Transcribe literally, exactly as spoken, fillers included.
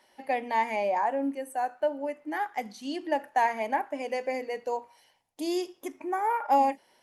करना है यार उनके साथ, तो वो इतना अजीब लगता है ना पहले-पहले तो, कि कितना अ,